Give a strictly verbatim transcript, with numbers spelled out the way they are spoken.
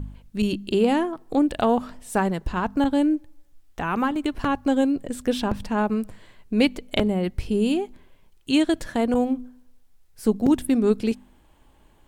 wie er und auch seine Partnerin, damalige Partnerin, es geschafft haben, mit N L P ihre Trennung so gut wie möglich